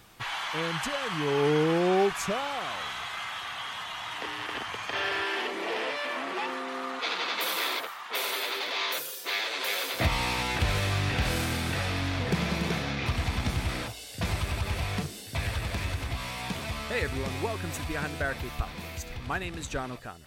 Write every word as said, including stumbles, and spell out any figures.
and Daniel Town. Hey everyone, welcome to the Behind the Barricade podcast. My name is John O'Connor.